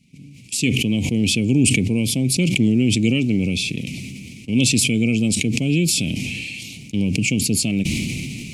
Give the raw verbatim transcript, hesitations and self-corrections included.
все, кто находимся в Русской Православной Церкви, мы являемся гражданами России. У нас есть своя гражданская позиция, вот, причем социальная.